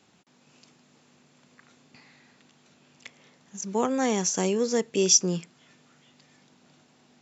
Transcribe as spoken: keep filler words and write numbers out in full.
сборная союза песни